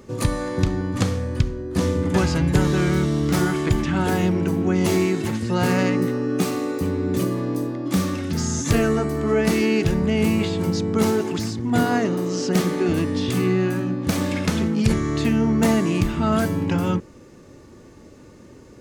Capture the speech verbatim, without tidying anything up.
Was another perfect time to wave the flag, to celebrate a nation's birth with smiles and good cheer, to eat too many hot dogs.